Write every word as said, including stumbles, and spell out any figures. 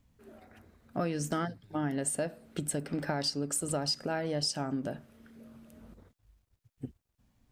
O yüzden maalesef bir takım karşılıksız aşklar yaşandı.